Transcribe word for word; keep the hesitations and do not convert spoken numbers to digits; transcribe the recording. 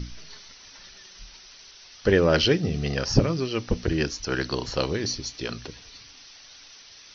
В приложении меня сразу же поприветствовали голосовые ассистенты.